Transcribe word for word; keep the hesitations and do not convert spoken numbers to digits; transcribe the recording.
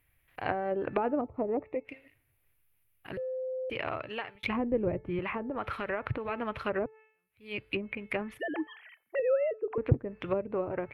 آه بعد ما اتخرجت كده. اه لا مش لحد دلوقتي، لحد ما اتخرجت، وبعد ما اتخرجت في يمكن كام سنة كتب كنت برضو اقرا